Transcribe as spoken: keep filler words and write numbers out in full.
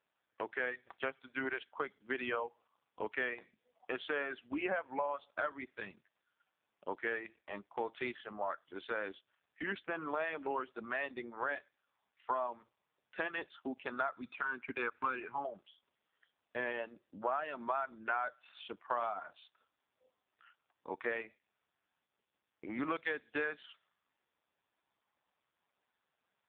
okay, just to do this quick video, okay. It says, we have lost everything, okay, in quotation marks. It says, Houston landlords demanding rent from tenants who cannot return to their flooded homes. And why am I not surprised? Okay, when you look at this,